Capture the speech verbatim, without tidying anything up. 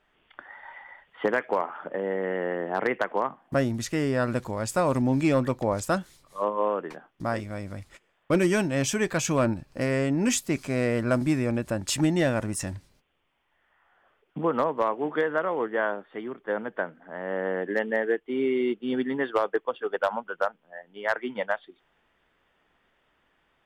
Zerakoa, eh, Arrietakoa. Bai, Bizkai aldekoa, ez da? Hor Mungi ondokoa, ez da? Hori da. Bai, bai, bai. Bueno, Jon, eh, zure kasuan, eh, noiztik eh, lanbide honetan tximinia garbitzen? Bueno, ba, guk edarago ja zei urte honetan. Eh, lehen beti ni bilinez ba, bekoziok eta montetan, eh, ni arginen hasi.